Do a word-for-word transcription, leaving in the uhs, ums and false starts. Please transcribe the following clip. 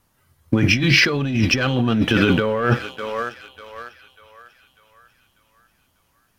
Would you show these gentlemen to the door?